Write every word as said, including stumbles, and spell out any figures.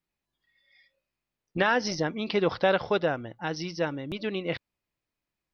نه عزیزم، این که دختر خودمه. عزیزمه، میدونین